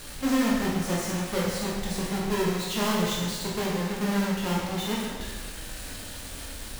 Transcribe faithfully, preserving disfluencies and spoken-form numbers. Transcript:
The real princess in the face looked as if her will was childishness together with an unchildish effort.